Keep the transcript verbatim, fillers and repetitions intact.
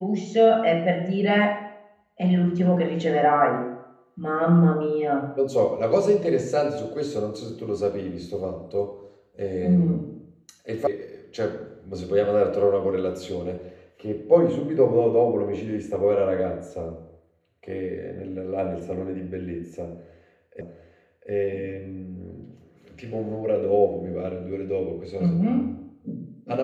Push è per dire è l'ultimo che riceverai. Mamma mia. Non so, la cosa interessante su questo, non so se tu lo sapevi, sto fatto, eh, mm. è il fatto che, cioè, ma se vogliamo andare a trovare una correlazione, che poi subito dopo l'omicidio di questa povera ragazza, che nel, là nel salone di bellezza, eh, eh, tipo un'ora dopo, mi pare, due ore dopo, questa cosa, mm-hmm. hanno